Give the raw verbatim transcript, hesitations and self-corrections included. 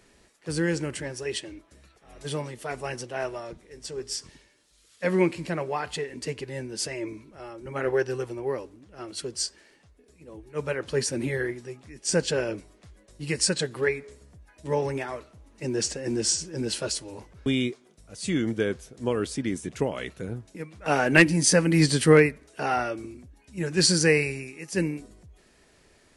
because there is no translation. Uh, there's only five lines of dialogue, and so it's everyone can kind of watch it and take it in the same, uh, no matter where they live in the world. Um, so it's, you know, no better place than here. It's such a, you get such a great rolling out in this in this in this festival. We assume that Motor City is Detroit. Huh? Uh, nineteen seventies Detroit. Um, you know, this is a it's in